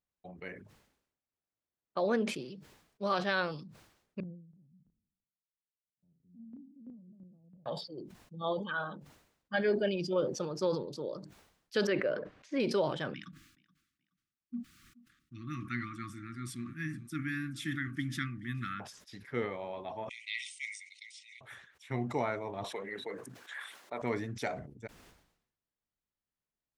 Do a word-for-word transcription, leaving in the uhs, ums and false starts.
宝贝。好问题，我好像嗯，考试，然后他他就跟你说怎么做怎么做，就这个自己做好像没有。哦，那种蛋糕教室，他就说，哎、这边去那个冰箱里面拿几克哦，然后全部过来都拿混一混，他都已经讲了这样。